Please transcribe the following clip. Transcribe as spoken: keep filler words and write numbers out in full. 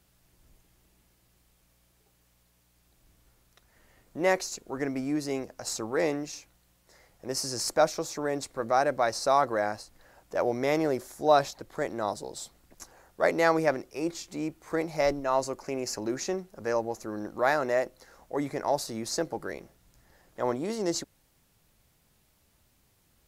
Next, we're going to be using a syringe, and this is a special syringe provided by Sawgrass that will manually flush the print nozzles. Right now we have an H D print head nozzle cleaning solution available through Ryonet, or you can also use Simple Green. Now when using this,